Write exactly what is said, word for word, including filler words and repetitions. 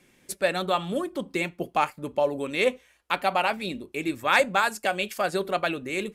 esperando há muito tempo por parte do Paulo Gonet, acabará vindo. Ele vai basicamente fazer o trabalho dele